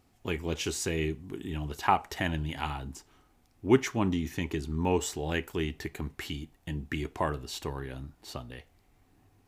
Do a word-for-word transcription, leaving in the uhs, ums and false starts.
like let's just say, you know, the top ten in the odds, which one do you think is most likely to compete and be a part of the story on Sunday?